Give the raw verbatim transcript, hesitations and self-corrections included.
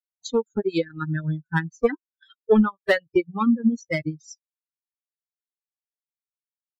S'oferia en la meua infància un autèntic món de misteris.